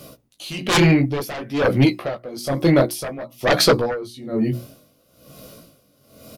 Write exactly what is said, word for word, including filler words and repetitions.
keeping this idea of meat prep as something that's somewhat flexible is, you know, you